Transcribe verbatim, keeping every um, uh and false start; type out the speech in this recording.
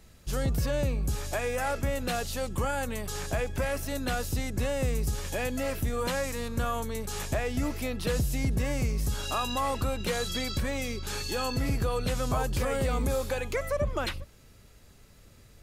Dream team, ayy, I been out here grinding, ayy, passing out C Ds. And if you hating on me, ayy, you can just see these. I'm on good gas B P, young me go living my okay, dream. Young Mill gotta get to the money.